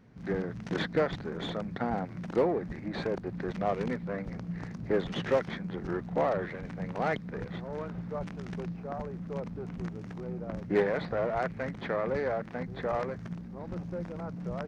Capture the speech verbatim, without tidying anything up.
discussed this some time ago. He said that there's not anything in his instructions that requires anything like this. No instructions, but Charlie thought this was a great idea. Yes, that, I think Charlie, I think Charlie. No mistake on that, Charlie.